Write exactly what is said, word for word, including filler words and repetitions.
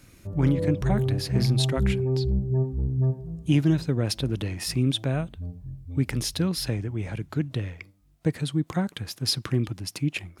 when you can practice his instructions. Even if the rest of the day seems bad, we can still say that we had a good day because we practiced the Supreme Buddha's teachings.